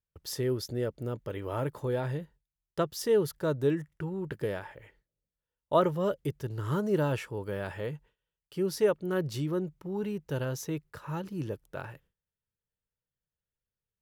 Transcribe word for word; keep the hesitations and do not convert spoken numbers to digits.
जब से उसने अपना परिवार खोया है तब से उसका दिल टूट गया है और वह इतना निराश हो गया है कि उसे अपना जीवन पूरी तरह से खाली लगता है।